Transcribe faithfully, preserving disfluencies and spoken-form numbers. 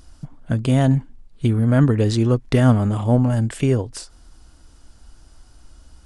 Again, he remembered as he looked down on the homeland fields.